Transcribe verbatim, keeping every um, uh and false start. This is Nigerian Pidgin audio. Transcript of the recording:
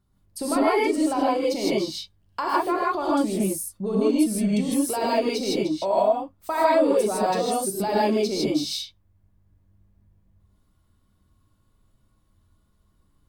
To manage this climate change, African countries go need to reduce climate change or find ways to adjust to climate change.